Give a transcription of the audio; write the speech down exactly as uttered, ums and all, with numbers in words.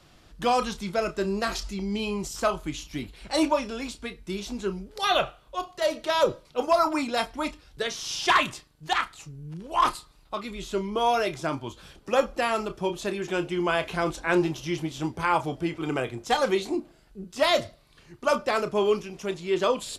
God has developed a nasty, mean, selfish streak. Anybody the least bit decent and wallop, up they go. And what are we left with? The shite. That's what. I'll give you some more examples. Bloke down the pub said he was going to do my accounts and introduce me to some powerful people in American television. Dead. Bloke down the pub, one hundred twenty years old,